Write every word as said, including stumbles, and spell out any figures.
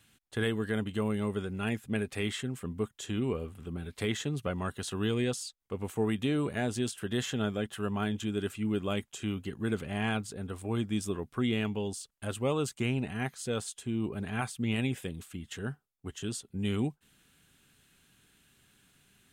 Today we're going to be going over the ninth meditation from Book two of the Meditations by Marcus Aurelius. But before we do, as is tradition, I'd like to remind you that if you would like to get rid of ads and avoid these little preambles, as well as gain access to an Ask Me Anything feature, which is new,